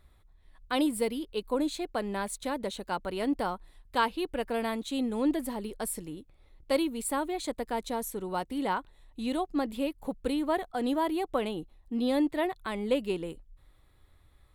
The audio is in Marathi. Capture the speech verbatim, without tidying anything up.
आणि जरी एकोणीसशे पन्नासच्या दशकापर्यंत काही प्रकरणांची नोंद झाली असली, तरी विसाव्या शतकाच्या सुरुवातीला युरोपमध्ये खुपरीवर अनिवार्यपणे नियंत्रण आणले गेले.